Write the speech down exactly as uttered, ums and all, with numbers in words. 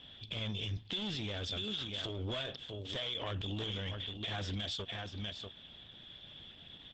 and enthusiasm, enthusiasm for what for they are delivering as a message. As a message.